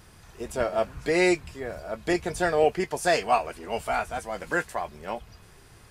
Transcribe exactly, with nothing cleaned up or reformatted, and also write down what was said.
it's a, a big a big concern of what people say. Well, if you go fast, that's why the bridge problem, you know.